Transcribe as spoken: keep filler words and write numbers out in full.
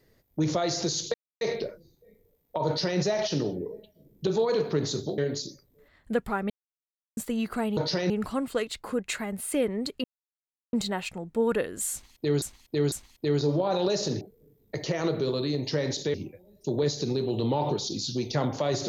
We face the spectre of a transactional world, devoid of principle. The Prime Minister says the Ukrainian conflict could transcend international borders. There is, there is, there is a wider lesson here. Accountability and transparency for Western liberal democracies as we come face to